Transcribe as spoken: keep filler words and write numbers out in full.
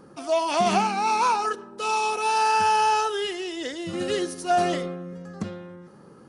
Dice